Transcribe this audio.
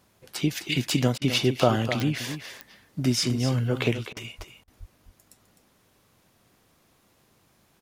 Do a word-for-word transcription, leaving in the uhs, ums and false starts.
L'objectif est identifié par un glyphe désignant une localité.